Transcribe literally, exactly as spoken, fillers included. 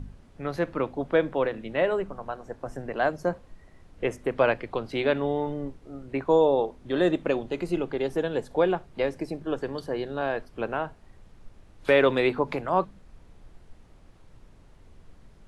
no se preocupen por el dinero, dijo, nomás no se pasen de lanza, este, para que consigan un, dijo, yo le pregunté que si lo quería hacer en la escuela, ya ves que siempre lo hacemos ahí en la explanada, pero me dijo que no,